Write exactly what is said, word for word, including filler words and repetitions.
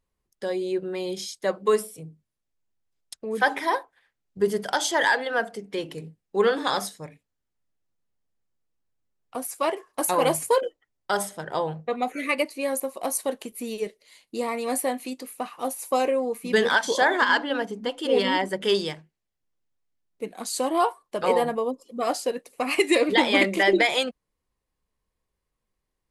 طيب ماشي، طب بصي. قولي. فاكهة بتتقشر قبل ما بتتاكل ولونها اصفر. اصفر اصفر اه، اصفر. اصفر اه. طب ما في حاجات فيها صف اصفر كتير، يعني مثلا في تفاح اصفر وفي بنقشرها قبل ما برتقالي تتاكل يا وفي. ذكية. بنقشرها؟ طب ايه ده، انا اه. ببص- بقشر التفاحة دي قبل لا ما يعني ده اكل. ده انت.